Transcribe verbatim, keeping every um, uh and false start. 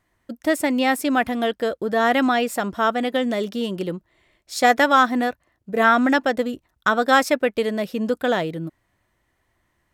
ബുദ്ധസന്യാസിമഠങ്ങൾക്ക് ഉദാരമായി സംഭാവനകൾ നൽകിയെങ്കിലും ശതവാഹനർ ബ്രാഹ്മണപദവി അവകാശപ്പെട്ടിരുന്ന ഹിന്ദുക്കളായിരുന്നു.